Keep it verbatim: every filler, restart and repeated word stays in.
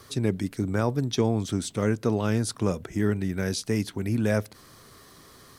Because Melvin Jones, who started the Lions Club here in the United States, when he left,